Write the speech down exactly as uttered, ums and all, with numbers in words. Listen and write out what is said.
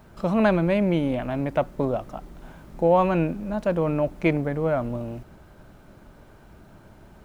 คือข้างในมันไม่มีอ่ะมันมีแต่เปลือกอ่ะกูว่ามันน่าจะโดนนกกินไปด้วยอ่ะมึง